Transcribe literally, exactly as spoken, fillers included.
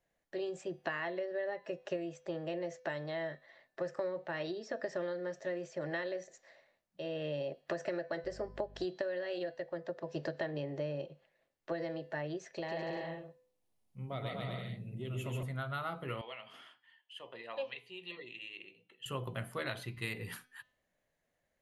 principales, ¿verdad? Que, que distinguen España, pues como país o que son los más tradicionales. Eh, pues que me cuentes un poquito, ¿verdad? Y yo te cuento un poquito también de, pues de mi país, claro. Vale, vale. Yo no suelo cocinar nada, pero bueno, suelo pedir a domicilio y suelo comer fuera, así que